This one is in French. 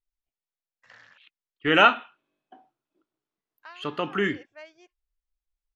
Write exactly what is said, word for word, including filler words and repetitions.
Tu es là? Je t'entends Ah, plus. j'ai failli